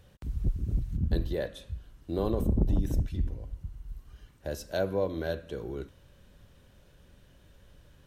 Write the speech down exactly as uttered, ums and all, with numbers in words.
And yet, none of these people has ever met their old